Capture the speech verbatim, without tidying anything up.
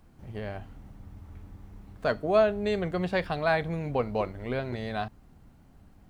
เฮียแต่กูว่านี่มันก็ไม่ใช่ครั้งแรกที่มึงบ่นๆถึงเรื่องนี้นะ